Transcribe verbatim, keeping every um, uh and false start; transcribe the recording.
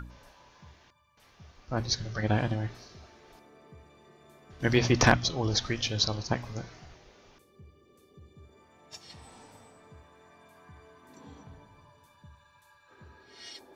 But I'm just going to bring it out anyway. Maybe if he taps all his creatures, I'll attack with it.